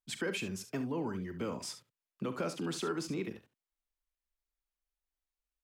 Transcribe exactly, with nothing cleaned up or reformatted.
subscriptions, and lowering your bills. No customer service needed.